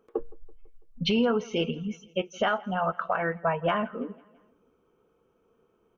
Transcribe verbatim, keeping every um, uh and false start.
GeoCities, itself now acquired by Yahoo!